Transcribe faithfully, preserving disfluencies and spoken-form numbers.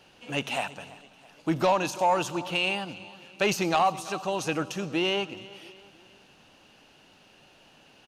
make happen. We've gone as far as we can, facing obstacles that are too big.